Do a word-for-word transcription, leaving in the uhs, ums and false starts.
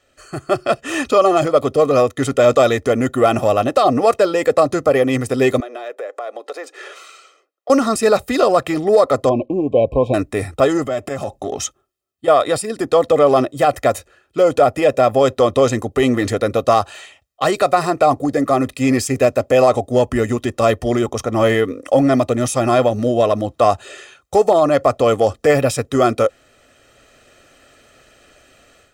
Se on aina hyvä, kun tuolta kysytään jotain liittyen nyky-N H L. Tämä on nuorten liiga, tämä on typerien ihmisten liiga, mennään eteenpäin, mutta siis onhan siellä Filallakin luokaton Y V-prosentti tai Y V-tehokkuus. Ja, ja silti Tortorellan jätkät löytää tietää voittoon toisin kuin Penguins, joten tota, aika vähän tämä on kuitenkaan nyt kiinni siitä, että pelaako Kuopio, Juti tai Pulju, koska noi ongelmat on jossain aivan muualla, mutta kova on epätoivo tehdä se työntö.